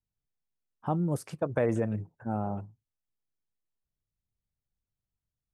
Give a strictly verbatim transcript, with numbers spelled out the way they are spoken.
हम उसकी कंपैरिजन, हाँ।